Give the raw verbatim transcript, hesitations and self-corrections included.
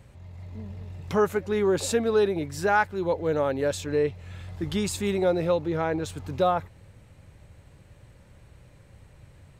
perfectly. We're simulating exactly what went on yesterday. The geese feeding on the hill behind us with the duck.